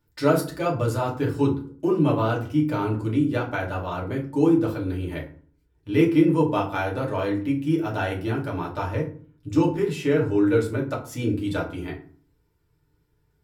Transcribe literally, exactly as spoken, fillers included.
Trust کا بذات خود ان مواد کی کان کنی یا پیداوار میں کوئی دخل نہیں ہے، لیکن وہ باقاعدہ رائلٹی کی ادائیگیاں کماتا ہے جو پھر شیئر ہولڈرز میں تقسیم کی جاتی ہیں۔